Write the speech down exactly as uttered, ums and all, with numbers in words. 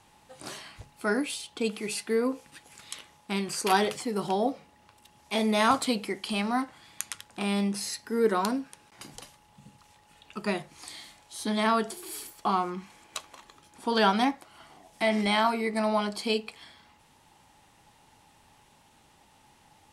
First, take your screw and slide it through the hole. And now take your camera and screw it on. Okay, so now it's um, fully on there. And now you're going to want to take